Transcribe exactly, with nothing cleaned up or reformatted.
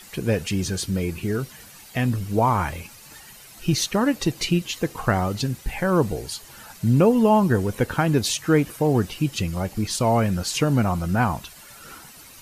that Jesus made here, and why. He started to teach the crowds in parables, no longer with the kind of straightforward teaching like we saw in the Sermon on the Mount.